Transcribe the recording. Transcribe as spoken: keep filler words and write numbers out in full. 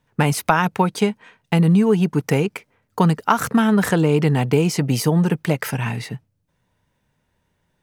mijn spaarpotje en een nieuwe hypotheek kon ik acht maanden geleden naar deze bijzondere plek verhuizen.